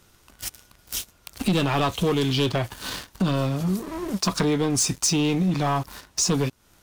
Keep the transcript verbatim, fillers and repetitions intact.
إذا على طول الجذع تقريبا ستين إلى سبعين